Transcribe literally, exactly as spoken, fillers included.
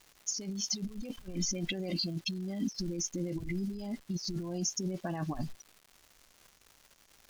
Se distribuye por el centro de Argentina, sureste de Bolivia y suroeste de Paraguay.